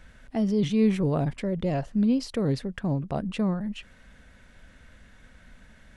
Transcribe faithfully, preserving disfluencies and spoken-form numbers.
As is usual after a death, many stories were told about George.